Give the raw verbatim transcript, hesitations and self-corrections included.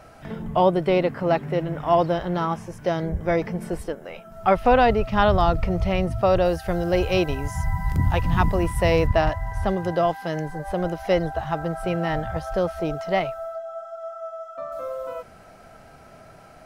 All the data collected and all the analysis done very consistently. Our photo I D catalog contains photos from the late eighties. I can happily say that some of the dolphins and some of the fins that have been seen then are still seen today.